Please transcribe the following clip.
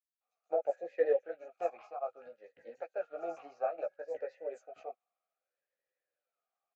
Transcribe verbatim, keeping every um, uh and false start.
Pour fonctionner en plug and play avec Serato D J. Il partage le même design, la présentation et les fonctions